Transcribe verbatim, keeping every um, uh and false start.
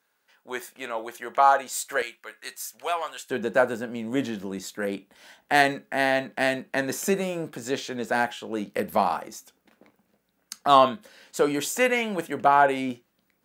with, you know, with your body straight, but it's well understood that that doesn't mean rigidly straight. And, and, and, and the sitting position is actually advised. Um, so you're sitting with your body